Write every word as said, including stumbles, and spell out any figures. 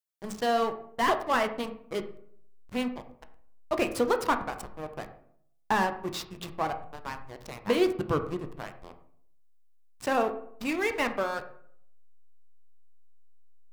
And so that's why I think it's painful. Okay, so let's talk about something real quick, uh, which you just brought up in my mind when you're saying that. Maybe it's the Bermuda Triangle. So, do you remember